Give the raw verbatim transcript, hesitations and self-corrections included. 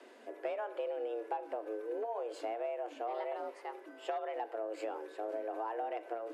pero tiene un impacto muy severo sobre la producción, sobre, la producción, sobre los valores productivos.